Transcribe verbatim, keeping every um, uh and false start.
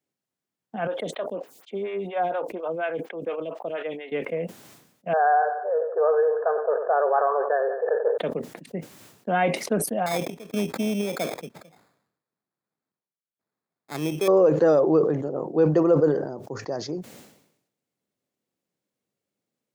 আরো চেষ্টা করছি যে আরো কিভাবে আরেকটু ডেভেলপ করা যায় নিজেকে। আ কিভাবে ইনকাম সোর্সটা আরো বাড়ানো যায় সেটা চেষ্টা করতেছি। তো আইটি সোর্সে আইটিতে তুমি কি নিয়ে কাজ করছো? আমি তো একটা ওয়ে ওয়েব ডেভেলপের আ পোস্টে আছি।